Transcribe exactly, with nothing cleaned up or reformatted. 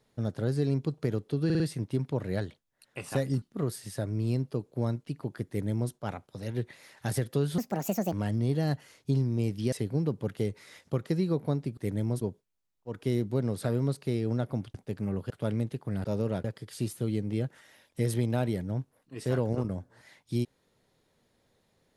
Bueno, a través del input, pero todo es en tiempo real. O sea, Exacto. el procesamiento cuántico que tenemos para poder hacer todos esos procesos de manera inmediata, segundo, porque, ¿por qué digo cuántico? Tenemos, o- porque, bueno, sabemos que una compu- tecnología actualmente con la computadora que existe hoy en día es binaria, ¿no? Cero, Exacto. uno.